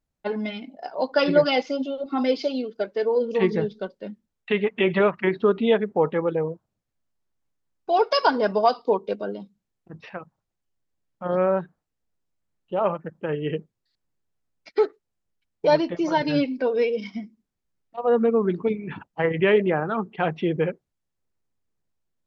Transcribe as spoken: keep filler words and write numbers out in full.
दाल में। और कई ठीक है। लोग ऐसे हैं जो हमेशा यूज करते हैं, रोज ठीक रोज है। यूज करते हैं। ठीक है, एक जगह फिक्स्ड होती है या फिर पोर्टेबल है वो? पोर्टेबल है, बहुत पोर्टेबल है। अच्छा। अ, क्या हो सकता है ये? यार इतनी पोर्टेबल सारी है। हिंट हो गई है। हाँ, मतलब मेरे को बिल्कुल आइडिया ही नहीं आया ना वो क्या चीज़ है।